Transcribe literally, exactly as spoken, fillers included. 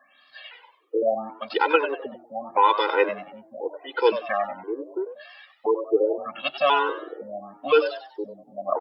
Und die andere Definition war bei einem bikontinenten Menschen. Und der dritte U S